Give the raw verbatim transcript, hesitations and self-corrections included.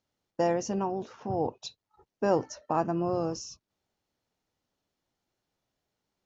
there is an old fort built by the Moors.